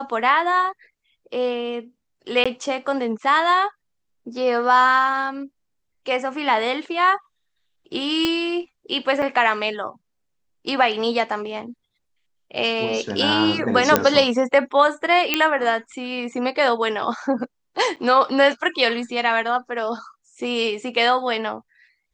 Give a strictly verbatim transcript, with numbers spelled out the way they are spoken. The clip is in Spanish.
evaporada, eh, leche condensada, lleva mm, queso Filadelfia y, y pues el caramelo y vainilla también. Uy, Eh, suena y bueno, pues le delicioso. hice este postre y la verdad sí, sí me quedó bueno. No, no es porque yo lo hiciera, ¿verdad? Pero sí, sí quedó bueno.